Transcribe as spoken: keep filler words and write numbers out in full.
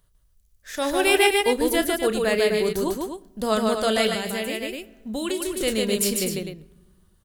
শহরের এক অভিজাত পরিবারের বধূ ধর্মতলায় বাজারে বুড়ি ছুঁতে নেমেছিলেন।